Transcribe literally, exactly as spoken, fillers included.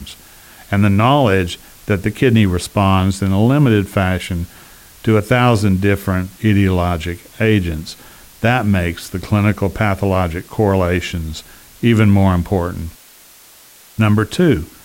and the knowledge that the kidney responds in a limited fashion to a thousand different etiologic agents. That makes the clinical pathologic correlations even more important. Number two,